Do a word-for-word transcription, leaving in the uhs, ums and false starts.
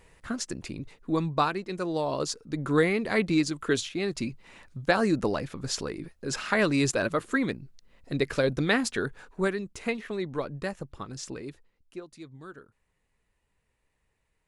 Constantine, who embodied into laws the grand ideas of Christianity, valued the life of a slave as highly as that of a freeman, and declared the master who had intentionally brought death upon a slave guilty of murder.